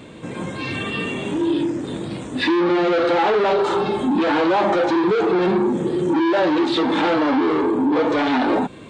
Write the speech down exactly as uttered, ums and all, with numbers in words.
فيما يتعلق بعلاقة المؤمن بالله سبحانه وتعالى.